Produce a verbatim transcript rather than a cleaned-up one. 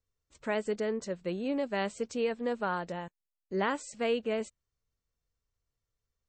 President of the University of Nevada, Las Vegas.